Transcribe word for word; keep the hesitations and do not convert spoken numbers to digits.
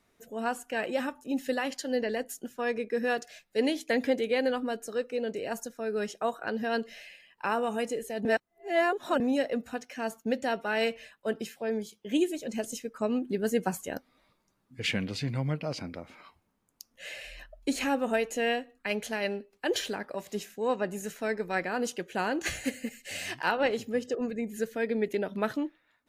Prohaska. Ihr habt ihn vielleicht schon in der letzten Folge gehört. Wenn nicht, dann könnt ihr gerne nochmal zurückgehen und die erste Folge euch auch anhören. Aber heute ist er von mir im Podcast mit dabei und ich freue mich riesig und herzlich willkommen, lieber Sebastian. Schön, dass ich nochmal da sein darf. Ich habe heute einen kleinen Anschlag auf dich vor, weil diese Folge war gar nicht geplant. Aber ich möchte unbedingt diese Folge mit dir noch machen.